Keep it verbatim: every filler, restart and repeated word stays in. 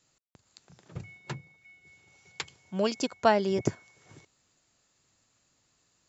мультик полит